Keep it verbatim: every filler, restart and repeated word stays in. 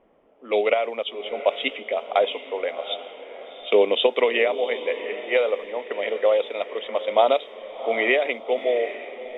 lograr una solución pacífica a esos problemas. So, nosotros llegamos el, el día de la reunión, que imagino que vaya a ser en las próximas semanas, con ideas en cómo